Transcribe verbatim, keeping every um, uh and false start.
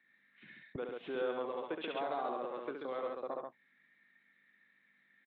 بس ما ظبطتش معانا على تفاصيل صغيره الصراحه.